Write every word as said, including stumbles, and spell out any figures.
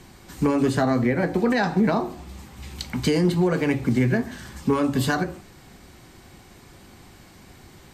නුවන් තුෂාරව කියනවා. එතකොට යා කියනවා චේන්ජ් බෝලර් කෙනෙක් විදිහට නුවන් තුෂාර